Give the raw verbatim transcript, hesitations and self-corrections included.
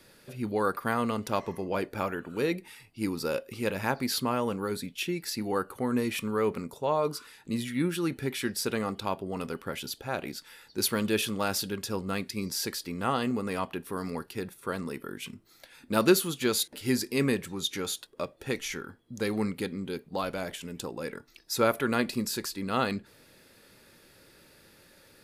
He wore a crown on top of a white powdered wig. He was a he had a happy smile and rosy cheeks. He wore a coronation robe and clogs, and he's usually pictured sitting on top of one of their precious patties. This rendition lasted until nineteen sixty-nine, when they opted for a more kid-friendly version. Now, this was just, his image was just a picture. They wouldn't get into live action until later. So after nineteen sixty-nine...